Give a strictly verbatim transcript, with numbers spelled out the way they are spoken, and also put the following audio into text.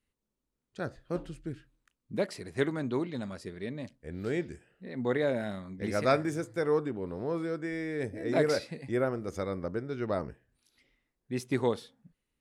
Τσάτε, ό,τι τους πήρε. Εντάξει, ρε, θέλουμε το ούλι να μας ευρεί, ναι. Εννοείται. Ε, μπορεί να κλείσει. Εκατάντησε στερεότυπο όμως, διότι γύραμε τα σαράντα πέντε και πάμε. Δυστυχώς.